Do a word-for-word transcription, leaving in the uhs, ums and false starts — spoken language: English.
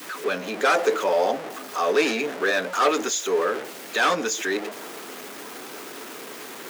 When he got the call, Ali ran out of the store, down the street,